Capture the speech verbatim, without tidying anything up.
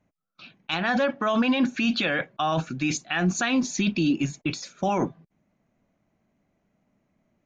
Another prominent feature of this ancient city is its fort.